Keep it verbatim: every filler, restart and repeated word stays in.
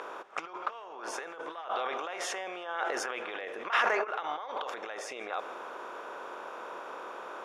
glucose in the blood or glycemia is regulated. ما حدا يقول amount of glycemia.